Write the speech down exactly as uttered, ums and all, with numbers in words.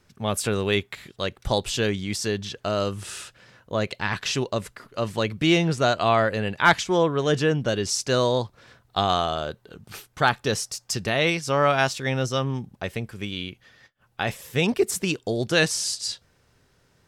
Monster of the Week, like pulp show usage of like actual of of like beings that are in an actual religion that is still uh practiced today. Zoroastrianism, I think the I think it's the oldest